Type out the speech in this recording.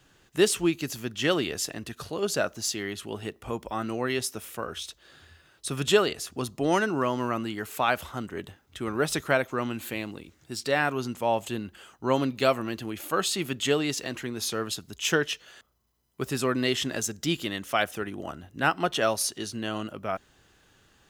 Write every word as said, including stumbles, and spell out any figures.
This week it's Vigilius, and to close out the series we'll hit Pope Honorius the First. So Vigilius was born in Rome around the year five hundred to an aristocratic Roman family. His dad was involved in Roman government, and we first see Vigilius entering the service of the church with his ordination as a deacon in five thirty-one. Not much else is known about